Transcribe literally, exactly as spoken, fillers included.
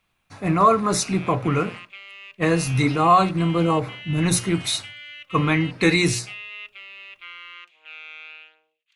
Enormously popular, as the large number of manuscripts, commentaries